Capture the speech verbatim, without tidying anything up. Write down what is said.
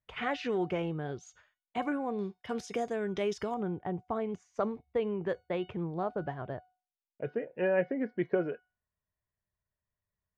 casual gamers, everyone comes together in Days Gone and, and finds something that they can love about it. I think, and I think it's because it,